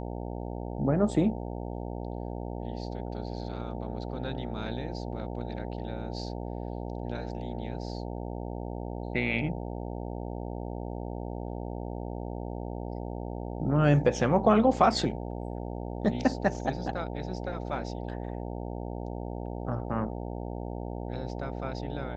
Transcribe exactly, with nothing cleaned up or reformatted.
Bueno, sí. Listo, entonces ah, vamos con animales. Voy a poner aquí las, las líneas. Sí. Bueno, empecemos con algo fácil. Listo. Esa está, esa está fácil. Ajá. Esa está fácil, la